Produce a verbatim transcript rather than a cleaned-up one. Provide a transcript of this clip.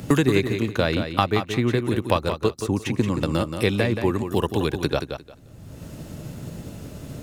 യുടെ രേഖകൾക്കായി അപേക്ഷയുടെ ഒരു പകർപ്പ് സൂക്ഷിക്കുന്നുണ്ടെന്ന് എല്ലായ്പ്പോഴും ഉറപ്പുവരുത്തുക.